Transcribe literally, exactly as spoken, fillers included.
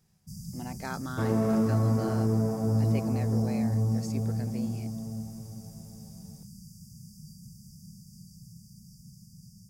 When I got mine, I fell in love. I take them everywhere. They're super convenient.